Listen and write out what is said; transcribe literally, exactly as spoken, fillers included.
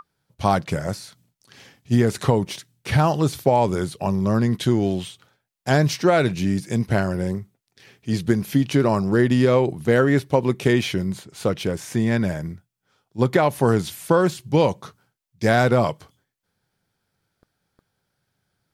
podcasts. He has coached countless fathers on learning tools and strategies in parenting. He's been featured on radio, various publications such as C N N. Look out for his first book, Dad Up.